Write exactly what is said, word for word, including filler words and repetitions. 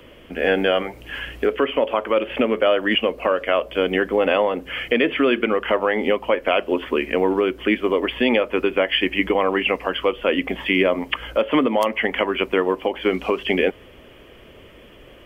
And um, you know, the first one I'll talk about is Sonoma Valley Regional Park out uh, near Glen Ellen, and it's really been recovering, you know, quite fabulously. And we're really pleased with what we're seeing out there. There's actually, if you go on our regional parks website, you can see um, uh, some of the monitoring coverage up there where folks have been posting to